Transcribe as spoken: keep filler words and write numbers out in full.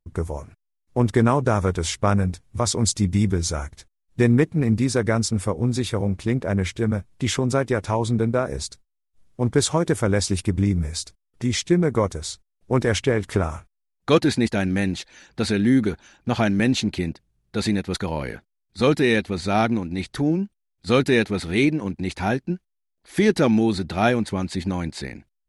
geworden. Und genau da wird es spannend, was uns die Bibel sagt. Denn mitten in dieser ganzen Verunsicherung klingt eine Stimme, die schon seit Jahrtausenden da ist. Und bis heute verlässlich geblieben ist. Die Stimme Gottes. Und er stellt klar: Gott ist nicht ein Mensch, dass er lüge, noch ein Menschenkind, das ihn etwas gereue. Sollte er etwas sagen und nicht tun? Sollte er etwas reden und nicht halten? vierter Mose dreiundzwanzig, neunzehn.